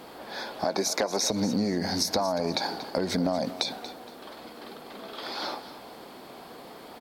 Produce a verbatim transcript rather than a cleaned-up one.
I discover something new has died overnight.